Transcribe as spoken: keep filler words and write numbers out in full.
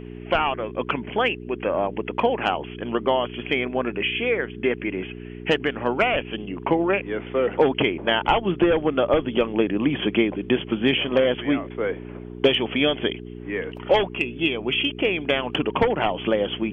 filed a, a complaint with the uh, with the courthouse in regards to saying one of the sheriff's deputies had been harassing you, correct? Yes, sir. Okay, now I was there when the other young lady, Lisa, gave the disposition last week. That's your fiance? Yes. Okay, yeah. Well, she came down to the courthouse last week.